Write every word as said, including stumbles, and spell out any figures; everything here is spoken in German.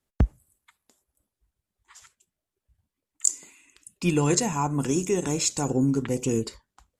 Die Leute haben regelrecht darum gebettelt.